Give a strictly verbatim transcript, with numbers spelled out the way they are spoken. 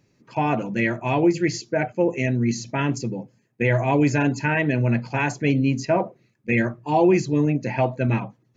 coddle. They are always respectful and responsible. They are always on time, and when a classmate needs help, they are always willing to help them out.